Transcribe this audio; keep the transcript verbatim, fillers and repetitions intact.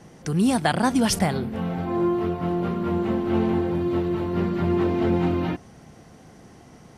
Sintonia de Ràdio Estel.